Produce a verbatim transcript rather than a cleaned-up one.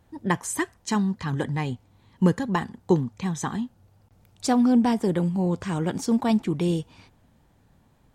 đặc sắc trong thảo luận này. Mời các bạn cùng theo dõi. Trong hơn ba giờ đồng hồ thảo luận xung quanh chủ đề